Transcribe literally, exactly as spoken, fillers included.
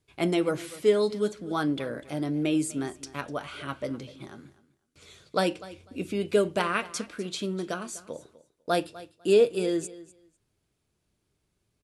and they were filled with wonder and amazement at what happened to him. Like, if you go back to preaching the gospel, like, it is